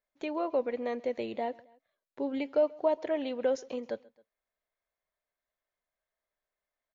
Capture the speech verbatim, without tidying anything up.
Antiguo gobernante de Irak, publicó cuatro libros en total.